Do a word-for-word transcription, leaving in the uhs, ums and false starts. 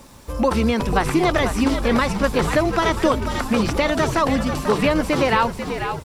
Movimento Vacina Brasil é mais proteção para todos. Ministério da Saúde, Governo Federal.